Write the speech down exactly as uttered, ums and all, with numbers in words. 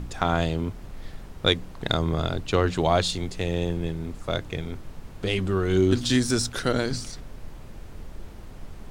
time, like um uh, George Washington and fucking Babe Ruth. Jesus Christ.